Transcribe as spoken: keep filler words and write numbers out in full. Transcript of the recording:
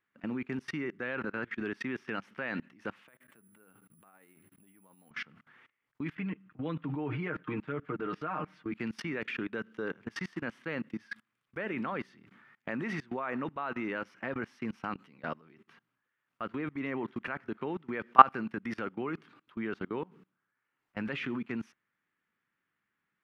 And we can see there that actually the Receiver strength is affected by the human motion. If we want to go here to interpret the results, we can see actually that the resisting strength is very noisy. And this is why nobody has ever seen something out of it. But we have been able to crack the code. We have patented this algorithm two years ago. And actually we can